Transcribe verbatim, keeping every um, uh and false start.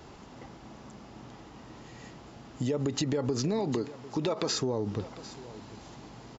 Я бы тебя бы знал бы, куда послал бы.